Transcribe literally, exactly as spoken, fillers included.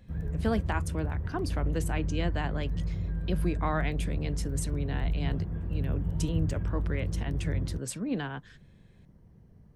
I feel like that's where that comes from, this idea that like if we are entering into this arena and, you know, deemed appropriate to enter into this arena,